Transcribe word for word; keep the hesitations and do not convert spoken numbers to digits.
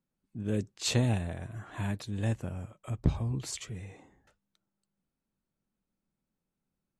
The chair had leather upholstery.